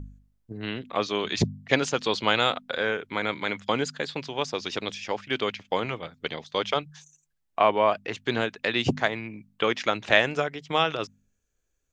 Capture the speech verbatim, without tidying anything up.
Mhm. Also, ich kenne es halt so aus meiner äh, meiner meinem Freundeskreis und so was. Also, ich habe natürlich auch viele deutsche Freunde, weil bin ja aus Deutschland. Aber ich bin halt ehrlich kein Deutschland-Fan, sage ich mal. Das